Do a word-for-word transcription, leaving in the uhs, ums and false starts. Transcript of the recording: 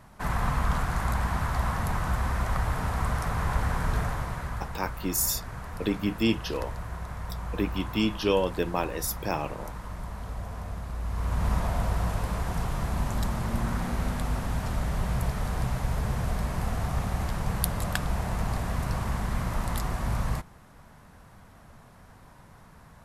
Atakis rigidiĝo, rigidiĝo de malespero.